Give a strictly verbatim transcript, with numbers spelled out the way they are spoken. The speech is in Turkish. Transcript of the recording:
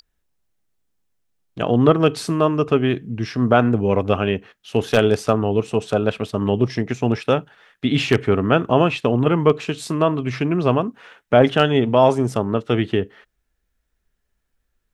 Ya onların açısından da tabii düşün, ben de bu arada hani sosyalleşsem ne olur, sosyalleşmesem ne olur? Çünkü sonuçta bir iş yapıyorum ben. Ama işte onların bakış açısından da düşündüğüm zaman belki hani bazı insanlar tabii ki